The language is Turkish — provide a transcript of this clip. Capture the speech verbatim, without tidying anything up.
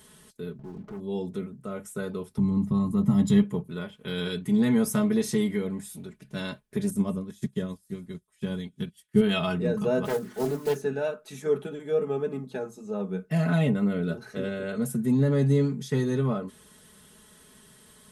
İşte bu The Walder, Dark Side of the Moon falan zaten acayip popüler. Ee, dinlemiyorsan bile şeyi görmüşsündür. Bir tane prizmadan ışık yansıyor, gökkuşağı renkleri çıkıyor ya albüm Ya kapağı. zaten onun mesela tişörtünü görmemen imkansız abi. E, aynen öyle. Ee, mesela dinlemediğim şeyleri var.